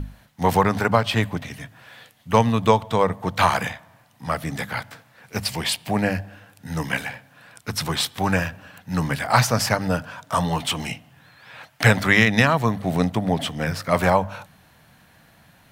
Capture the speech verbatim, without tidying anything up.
Mă vor întreba ce e cu tine. Domnul doctor cu tare m-a vindecat. Îți voi spune numele. Îți voi spune numele. Asta înseamnă a mulțumi. Pentru ei, neavând cuvântul mulțumesc, aveau